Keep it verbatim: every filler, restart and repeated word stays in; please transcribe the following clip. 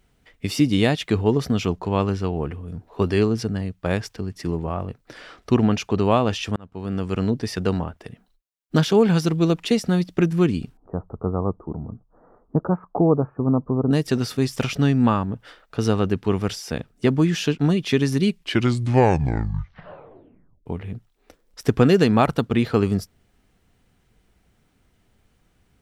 І всі діячки голосно жалкували за Ольгою. Ходили за нею, пестили, цілували. Турман шкодувала, що вона повинна вернутися до матері. «Наша Ольга зробила б честь навіть при дворі», – часто казала Турман. «Яка шкода, що вона повернеться до своєї страшної мами», – казала де Пурверсе. «Я боюсь, що ми через рік...» «Через два навіть». Ольги. Степанида й Марта приїхали в інститут.